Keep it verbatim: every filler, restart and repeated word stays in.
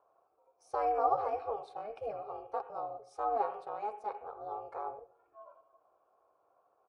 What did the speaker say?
細佬喺洪水橋洪德路收養咗一隻流浪狗。